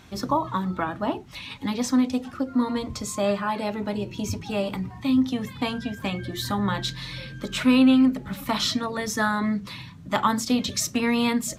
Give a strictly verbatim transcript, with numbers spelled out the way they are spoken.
musical on Broadway. And I just want to take a quick moment to say hi to everybody at P C P A and thank you, thank you, thank you so much. The training, the professionalism, the onstage experience,